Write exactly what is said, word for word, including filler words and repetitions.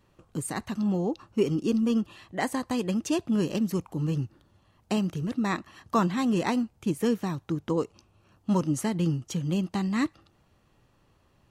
ở xã Thắng Mố, huyện Yên Minh đã ra tay đánh chết người em ruột của mình. Em thì mất mạng, còn hai người anh thì rơi vào tù tội. Một gia đình trở nên tan nát.